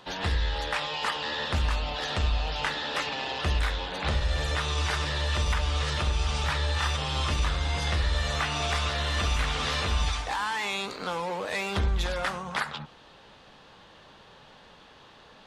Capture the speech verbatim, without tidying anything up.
I ain't no angel.